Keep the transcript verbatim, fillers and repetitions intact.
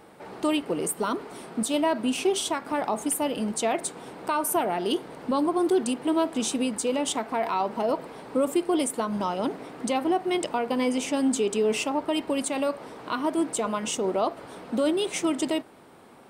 তরিকুল ইসলাম, জেলা বিশেষ শাখার অফিসার ইনচার্জ কাউসার আলী, বঙ্গবন্ধু ডিপ্লোমা কৃষিবিদ জেলা শাখার আহ্বায়ক রফিকুল ইসলাম নয়ন, ডেভেলপমেন্ট অর্গানাইজেশন জেডিওর সহকারী পরিচালক আহাদুজ্জামান সৌরভ, দৈনিক সূর্যোদয়